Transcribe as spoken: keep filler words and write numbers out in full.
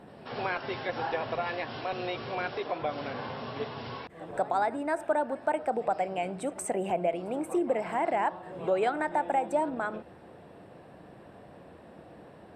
Menikmati kesejahteraannya, menikmati pembangunan. Kepala Dinas Perabutper Kabupaten Nganjuk, Sri Handari Ningsih berharap Boyong Natapraja mampu